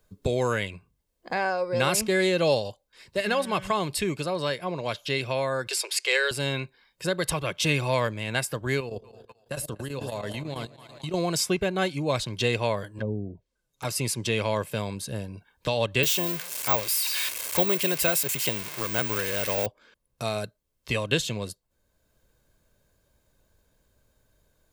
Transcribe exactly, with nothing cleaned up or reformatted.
boring. Oh, really? Not scary at all. And that was my problem too, because I was like, I want to watch J-horror, get some scares in. Because everybody talked about J-horror, man. That's the real, that's the real horror. You want, you don't want to sleep at night? You watch some J-horror. No, I've seen some J-horror films, and The Audition. I was Coleman can attest if he can remember it at all. Uh, The Audition was